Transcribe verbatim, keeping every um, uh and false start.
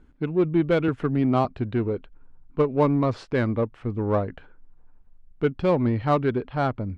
It would be better for me not to do it, but one must stand up for the right. But tell me, how did it happen?